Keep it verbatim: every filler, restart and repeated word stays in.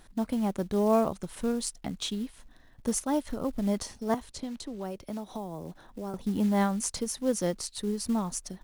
knocking at the door of the first and chief. The slave who opened it left him to wait in a hall while he announced his visit to his master.